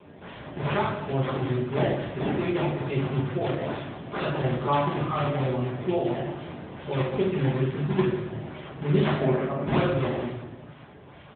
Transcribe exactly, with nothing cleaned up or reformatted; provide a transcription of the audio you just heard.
The shock force will reflect the pre-occupation force, such as dropping hardware on the floor or clicking over the computer. In this force,